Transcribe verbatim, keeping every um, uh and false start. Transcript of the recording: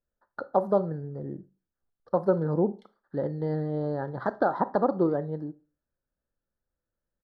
افضل من ال... افضل من الهروب، لان يعني حتى حتى برضو يعني ال...